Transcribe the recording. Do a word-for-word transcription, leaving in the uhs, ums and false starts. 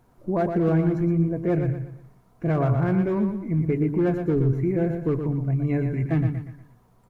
cuatro años en Inglaterra, trabajando en películas producidas por compañías británicas.